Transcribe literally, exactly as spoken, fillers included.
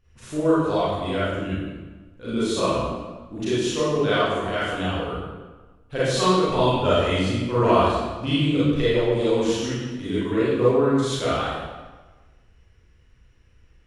Four o'clock in the afternoon, and the sun, which had struggled out for half an hour, had sunk upon the hazy horizon, leaving a pale yellow streak in the great lowering sky.